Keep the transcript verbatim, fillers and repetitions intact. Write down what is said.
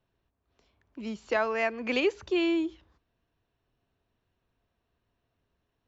веселый английский